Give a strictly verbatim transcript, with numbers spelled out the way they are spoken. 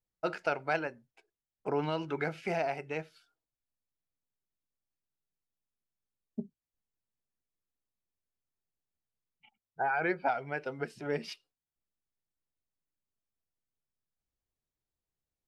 اكتر بلد رونالدو جاب فيها اهداف. عارفها عامة بس ماشي.